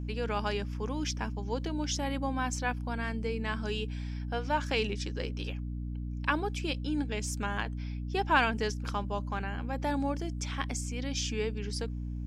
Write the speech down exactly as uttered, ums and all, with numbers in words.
دیگه راه‌های فروش، تفاوت مشتری با مصرف کننده نهایی و خیلی چیزای دیگه. اما توی این قسمت یه پرانتز میخوام وا کنم و در مورد تأثیر شیوع ویروس